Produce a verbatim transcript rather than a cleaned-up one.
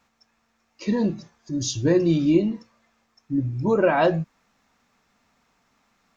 Kkrent tmesbaniyin n Burɛad.